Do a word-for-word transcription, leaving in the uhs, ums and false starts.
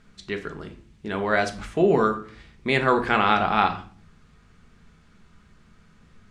differently. You know, whereas before, me and her were kind of eye to eye.